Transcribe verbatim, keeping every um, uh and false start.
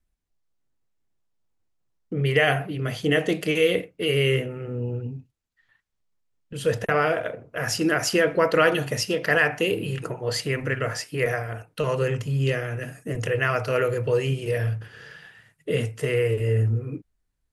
Mirá, imagínate que eh, yo estaba haciendo, hacía cuatro años que hacía karate y como siempre lo hacía todo el día, entrenaba todo lo que podía. Este,